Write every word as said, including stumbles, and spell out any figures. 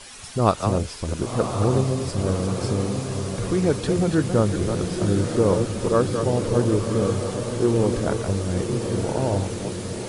It's not us that kept holding us and saying, if we had two hundred guns and not decided to go, but our small party of men, they will attack all night and kill all.